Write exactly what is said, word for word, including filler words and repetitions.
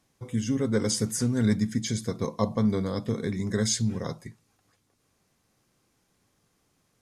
Dopo la chiusura della stazione l'edificio è stato abbandonato e gli ingressi murati.